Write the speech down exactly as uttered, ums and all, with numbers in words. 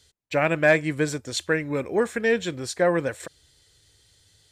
John and Maggie visit the Springwood orphanage and discover that